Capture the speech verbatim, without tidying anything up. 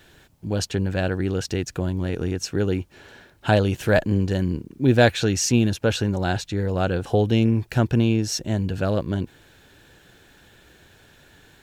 Western Nevada real estate's going lately. It's really highly threatened, and we've actually seen, especially in the last year, a lot of holding companies and development.